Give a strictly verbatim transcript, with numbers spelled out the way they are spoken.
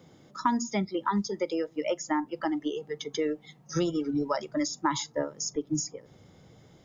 constantly until the day of your exam, you're going to be able to do really, really well. You're going to smash the speaking skill.